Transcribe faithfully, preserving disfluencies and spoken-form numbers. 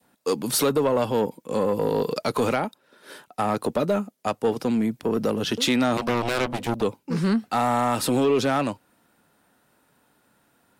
sledovala ho uh, ako hra a ako pada a potom mi povedala, že či náhodou nerobí judo. Uh-huh. A som hovoril, že áno.